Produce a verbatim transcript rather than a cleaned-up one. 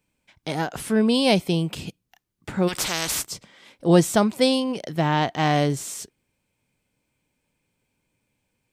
Uh, for me, I think protest was something that as